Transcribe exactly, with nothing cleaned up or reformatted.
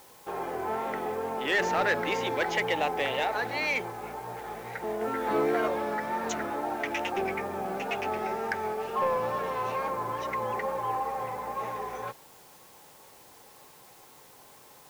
ये सारे देसी बच्चे कहलाते हैं यार। जी